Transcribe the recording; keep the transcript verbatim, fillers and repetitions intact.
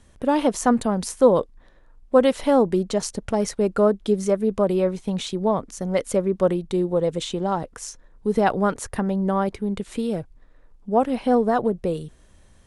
But I have sometimes thought, what if hell be just a place where God gives everybody everything she wants and lets everybody do whatever she likes, without once coming nigh to interfere? What a hell that would be!